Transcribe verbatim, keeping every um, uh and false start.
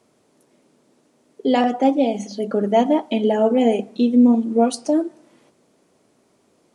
La batalla es recordada en la obra de Edmond Rostand,